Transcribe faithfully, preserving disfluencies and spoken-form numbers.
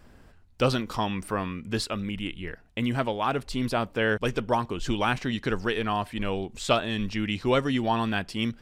doesn't come from this immediate year. And you have a lot of teams out there like the Broncos, who last year you could have written off, you know, Sutton, Judy, whoever you want on that team.